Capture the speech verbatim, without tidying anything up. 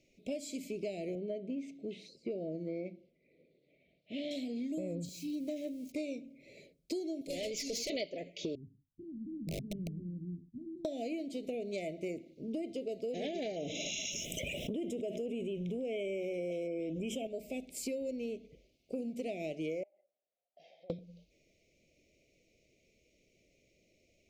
pacificare una discussione allucinante. Tu non puoi... Una discussione tra chi? No, io non c'entravo niente. Due giocatori, ah. due giocatori di due, diciamo, fazioni contrarie.